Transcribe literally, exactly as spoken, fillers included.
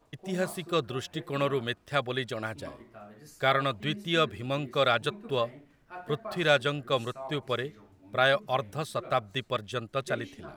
ଐତିହାସିକ ଦୃଷ୍ଟିକୋଣରୁ ମିଥ୍ୟା ବୋଲି ଜଣାଯାଏ, କାରଣ ଦ୍ୱିତୀୟ ଭୀମଙ୍କ ରାଜତ୍ୱ ପୃଥ୍ୱୀରାଜଙ୍କ ମୃତ୍ୟୁ ପରେ ପ୍ରାୟ ଅର୍ଦ୍ଧ ଶତାବ୍ଦୀ ପର୍ଯ୍ୟନ୍ତ ଚାଲିଥିଲା ।